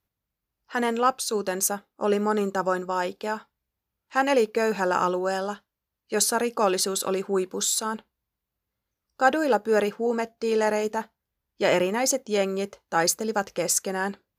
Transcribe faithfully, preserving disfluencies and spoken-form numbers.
Hänen lapsuutensa oli monin tavoin vaikea. Hän eli köyhällä alueella, jossa rikollisuus oli huipussaan. Kaduilla pyöri huumetiilereitä ja erinäiset jengit taistelivat keskenään.